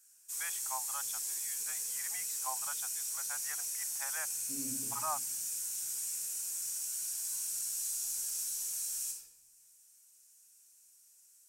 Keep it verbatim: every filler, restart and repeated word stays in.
beş kaldıraç atıyor, yüzde yirmi x kaldıraç atıyorsun. Mesela diyelim bir TL para at.